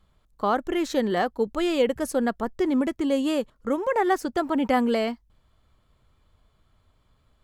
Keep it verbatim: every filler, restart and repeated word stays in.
கார்ப்பரேஷன்ல குப்பைய எடுக்க சொன்ன பத்து நிமிடத்திலேயே ரொம்ப நல்லா சுத்தம் பண்ணிட்டாங்களே